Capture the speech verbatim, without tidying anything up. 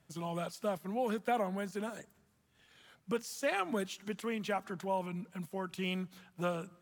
and all that stuff, and we'll hit that on Wednesday night. But sandwiched between chapter twelve and, and fourteen, the